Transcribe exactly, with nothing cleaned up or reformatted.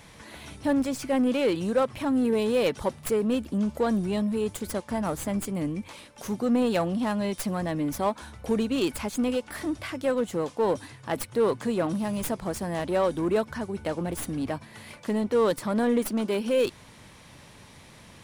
현지 시간 일 일 유럽 평의회의 법제 및 인권위원회에 출석한 어산지는 구금의 영향을 증언하면서 고립이 자신에게 큰 타격을 주었고 아직도 그 영향에서 벗어나려 노력하고 있다고 말했습니다. 그는 또 저널리즘에 대해